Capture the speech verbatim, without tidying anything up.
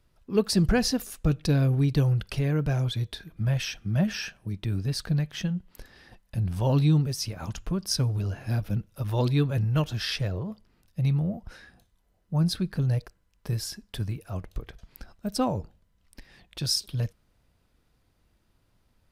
Looks impressive, but uh, we don't care about it. Mesh, mesh, we do this connection. And volume is the output, so we'll have an, a volume and not a shell anymore once we connect this to the output. That's all. Just let